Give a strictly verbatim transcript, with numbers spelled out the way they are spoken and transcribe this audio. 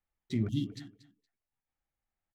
Do you eat?